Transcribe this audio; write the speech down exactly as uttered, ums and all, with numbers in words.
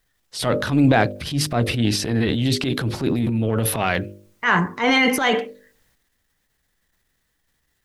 start coming back piece by piece, and it, you just get completely mortified. Yeah. And then it's like,